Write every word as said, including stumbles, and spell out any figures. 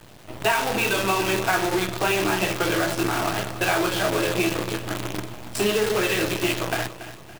That will be the moment I will replay in my head for the rest of my life that I wish I would have handled differently. And it is what it is. You can't go back.